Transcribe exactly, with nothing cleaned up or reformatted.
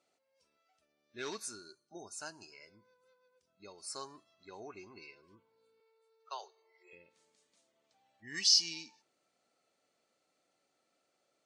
刘子末三年，有僧游陵陵，告曰：余兮